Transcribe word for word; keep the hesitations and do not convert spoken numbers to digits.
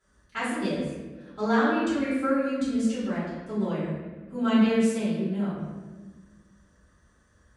As it is, allow me to refer you to Mister Brett, the lawyer, whom I dare say you know.